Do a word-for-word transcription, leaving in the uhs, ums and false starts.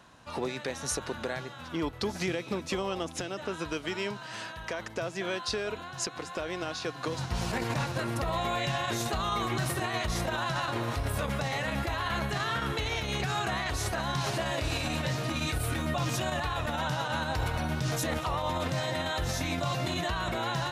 Хубави песни са подбрали. И от тук директно отиваме на сцената, за да видим как тази вечер се представи нашият гост. Ръката твоя, що ме среща, забе ръката ми гореща, дари ме ти с любов жарава, че огъня живот ми дава.